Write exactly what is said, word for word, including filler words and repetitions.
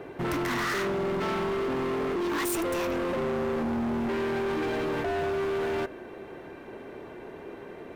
言わせて。